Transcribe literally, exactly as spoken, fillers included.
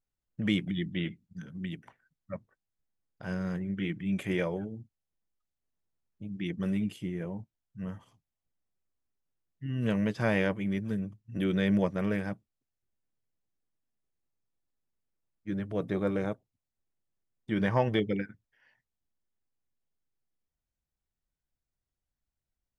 บีบบีบบีบเออบีบครับอ่ายิ่งบีบยิ่งเขียวยิ่งบีบมันยิ่งเขียวนะอืมยังไม่ใช่ครับอีกนิดนึงอยู่ในหมวดนั้นเลยครับอยู่ในหมวดเดียวกันเลยครับอยู่ในห้องเดียวกันเลย